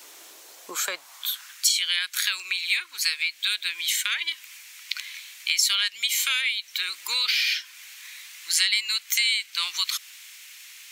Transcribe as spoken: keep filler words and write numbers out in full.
Vous faites tirer un trait au milieu, vous avez deux demi-feuilles. Et sur la demi-feuille de gauche, vous allez noter dans votre